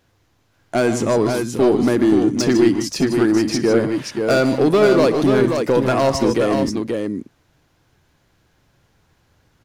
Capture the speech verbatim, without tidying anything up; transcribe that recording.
As I was thought maybe two weeks, two, three weeks ago. Um, although, like, you know, God, that Arsenal game,